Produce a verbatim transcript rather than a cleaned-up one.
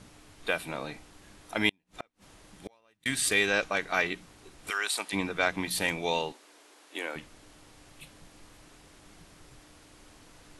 Definitely. I mean, while I do say that, like, I, there is something in the back of me saying, well, you know,